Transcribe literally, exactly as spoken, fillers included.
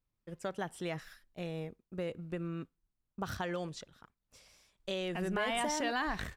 לרצות להצליח בחלום שלך. אז מה היה שלך?